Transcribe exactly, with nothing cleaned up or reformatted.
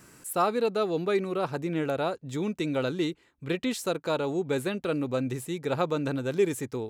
ಸಾವಿರದ ಒಂಬೈನೂರ ಹದಿನೇಳರ ಜೂನ್ ತಿಂಗಳಲ್ಲಿ ಬ್ರಿಟಿಷ್ ಸರ್ಕಾರವು ಬೆಸೆಂಟ್ರನ್ನು ಬಂಧಿಸಿ ಗೃಹಬಂಧನದಲ್ಲಿರಿಸಿತು.